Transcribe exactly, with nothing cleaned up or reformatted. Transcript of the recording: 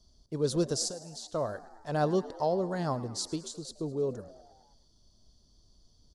It was with a sudden start, and I looked all around in speechless bewilderment.